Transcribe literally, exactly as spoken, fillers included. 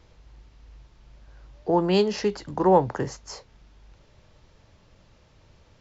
уменьшить громкость